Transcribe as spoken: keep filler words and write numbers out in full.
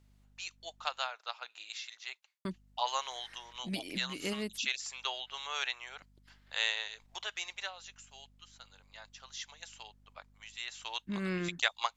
bir o kadar daha gelişilecek Hı. alan olduğunu, bir, okyanusun bir, evet. içerisinde olduğumu öğreniyorum. Ee, bu da beni birazcık soğuttu sanırım. Yani çalışmaya soğuttu. Bak müziğe soğutmadı. Hmm. Müzik yapmak